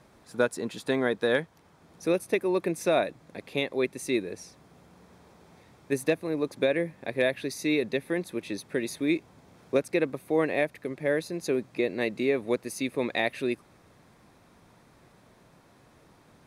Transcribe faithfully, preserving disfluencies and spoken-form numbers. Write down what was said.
So that's interesting right there. So let's take a look inside. I can't wait to see this. This definitely looks better. I could actually see a difference, which is pretty sweet. Let's get a before and after comparison so we can get an idea of what the Seafoam actually